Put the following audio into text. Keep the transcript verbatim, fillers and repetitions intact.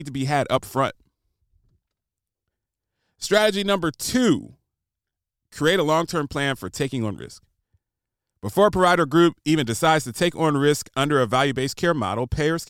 to be had up front. Strategy number two, create a long-term plan for taking on risk. Before a provider group even decides to take on risk under a value-based care model, payers